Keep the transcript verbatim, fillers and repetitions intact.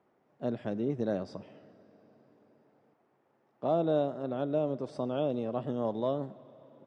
الحديث لا يصح. قال العلامة الصنعاني رحمه الله: